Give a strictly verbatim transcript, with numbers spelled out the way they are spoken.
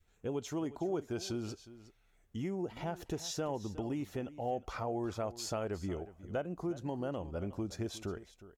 And what's really cool with this is you have to sell the belief in all powers outside of you. That includes momentum. That includes history.